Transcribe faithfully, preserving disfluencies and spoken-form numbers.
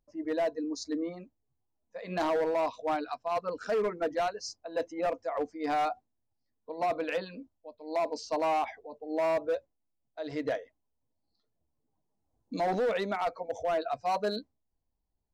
في بلاد المسلمين، فإنها والله أخوان الأفاضل خير المجالس التي يرتع فيها طلاب العلم وطلاب الصلاح وطلاب الهداية. موضوعي معكم أخواني الأفاضل